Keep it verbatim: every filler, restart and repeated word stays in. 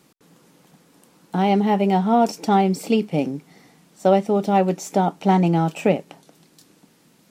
I am having a hard time sleeping, so I thought I would start planning our trip.